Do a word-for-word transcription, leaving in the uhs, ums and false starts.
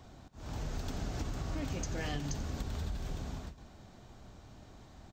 Cricket ground.